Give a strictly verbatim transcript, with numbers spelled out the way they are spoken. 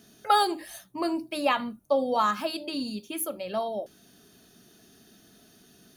มึงมึงเตรียมตัวให้ดีที่สุดในโลก